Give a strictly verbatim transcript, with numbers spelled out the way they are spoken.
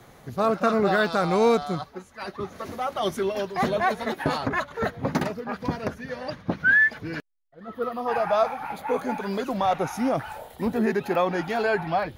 Fala que tá num lugar e tá no outro. Esse cachorro tá com Natal, o cilão tá de fora. Passou de fora assim, ó. Aí nós foi lá na roda d'água, os poucos entrando no meio do mato assim, ó. Não tem jeito de tirar, o neguinho é lerdo demais.